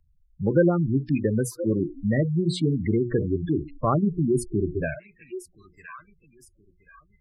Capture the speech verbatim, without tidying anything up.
முதலாம் யூபிடெமஸ் ஒரு மேக்னீசியம் கிரேக்கர் என்று பாலிபியஸ் கூறுகிறார்.